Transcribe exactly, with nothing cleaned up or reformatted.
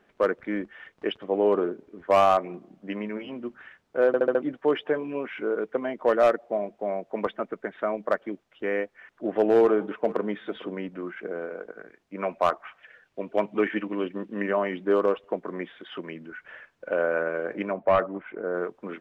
para que este valor vá diminuindo. Uh, e depois temos uh, também que olhar com, com, com bastante atenção para aquilo que é o valor dos compromissos assumidos uh, e não pagos. um vírgula dois milhões de euros de compromissos assumidos uh, e não pagos, uh, que nos